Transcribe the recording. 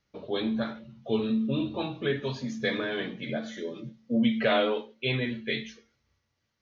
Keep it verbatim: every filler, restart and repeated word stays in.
Cuenta con un completo sistema de ventilación ubicado en el techo.